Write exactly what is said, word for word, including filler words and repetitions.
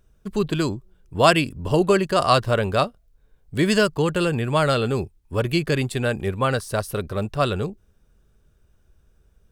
రాజ్పుతులు వారి భౌగోళిక ఆధారంగా వివిధ కోటల నిర్మాణాలను వర్గీకరించిన నిర్మాణ శాస్త్ర గ్రంథాలను